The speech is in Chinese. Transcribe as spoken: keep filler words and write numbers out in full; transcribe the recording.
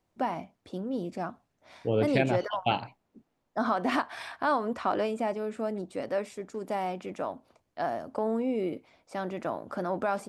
百平米这样。那你我的天呐，觉得？好大！嗯，好的。啊，我们讨论一下，就是说，你觉得是住在这种呃公寓，像这种可能我不知道